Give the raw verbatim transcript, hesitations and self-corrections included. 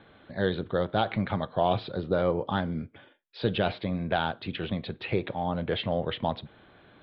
areas of growth, that can come across as though I'm suggesting that teachers need to take on additional responsibility.